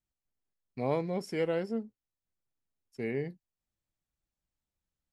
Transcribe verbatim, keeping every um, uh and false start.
No, no, sí era eso. Sí.